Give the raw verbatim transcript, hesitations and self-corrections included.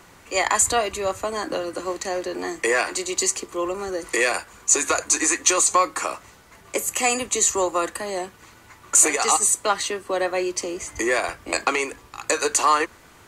Yeah, I started you off on that though, the hotel, didn't I? Yeah. Did you just keep rolling with it? Yeah. So is that is it just vodka? It's kind of just raw vodka, yeah. So like yeah, just I, a splash of whatever you taste. Yeah. yeah. I mean, at the time,